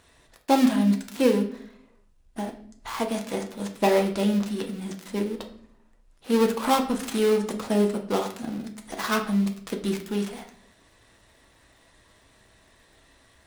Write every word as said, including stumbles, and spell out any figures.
Sometimes, too, uh, Pegasus was very dainty in his food. He would crop a few of the clover blossoms that happened to be sweetest.